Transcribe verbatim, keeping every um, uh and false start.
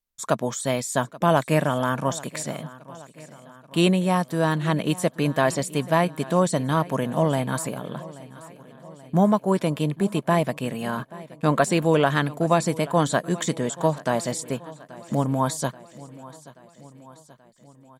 puskapusseissa pala kerrallaan roskikseen. Kiinni jäätyään hän itsepintaisesti väitti toisen naapurin olleen asialla. Mummo kuitenkin piti päiväkirjaa, jonka sivuilla hän kuvasi tekonsa yksityiskohtaisesti, muun muassa